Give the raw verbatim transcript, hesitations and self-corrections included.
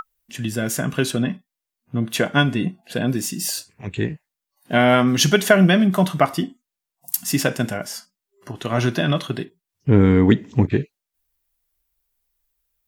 Tu les as assez impressionnés. Donc tu as un dé, c'est un dé six. Ok. Euh, je peux te faire une, même une contrepartie, si ça t'intéresse, pour te rajouter un autre dé. Euh, oui, ok.